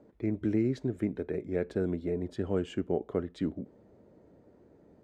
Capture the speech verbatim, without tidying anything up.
Det er en blæsende vinterdag, jeg er taget med Janni til Høje Søborg Kollektivhus.